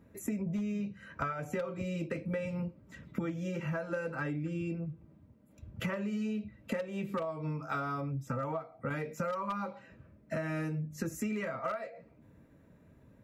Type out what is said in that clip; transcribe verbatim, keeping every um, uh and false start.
Cindy, uh, Xiao Li, Teck Meng, Puyi, Helen, Eileen, Kelly, Kelly from um, Sarawak, right? Sarawak, and Cecilia. All right.